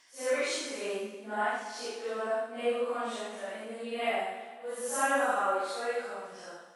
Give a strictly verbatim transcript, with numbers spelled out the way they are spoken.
Sir Richard Lee, knight, shipbuilder, naval contractor in the new era, was the son of a Harwich boat carpenter.